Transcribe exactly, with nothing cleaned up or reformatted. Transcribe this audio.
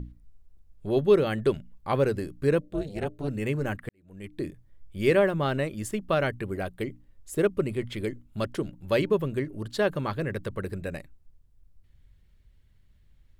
ஒவ்வொரு ஆண்டும் அவரது பிறப்பு, இறப்பு நினைவு நாட்களை முன்னிட்டு ஏராளமான இசைப் பாராட்டு விழாக்கள், சிறப்பு நிகழ்ச்சிகள் மற்றும் வைபவங்கள் உற்சாகமாக நடத்தப்படுகின்றன.